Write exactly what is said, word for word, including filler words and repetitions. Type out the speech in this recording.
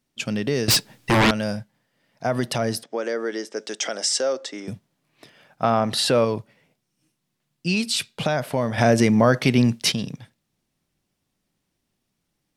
which one it is. They want to advertise whatever it is that they're trying to sell to you. Um, so each platform has a marketing team.